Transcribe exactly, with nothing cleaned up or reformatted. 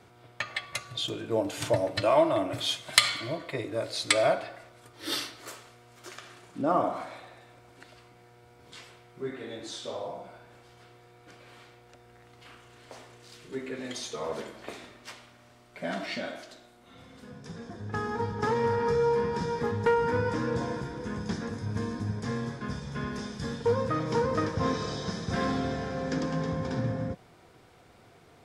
so they don't fall down on us. Okay, that's that. Now we can install we can install the camshaft.